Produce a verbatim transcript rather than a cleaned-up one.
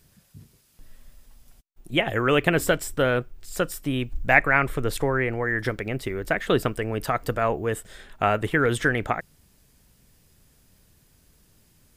Yeah, it really kind of sets the sets the background for the story and where you're jumping into. It's actually something we talked about with uh, the Hero's Journey podcast.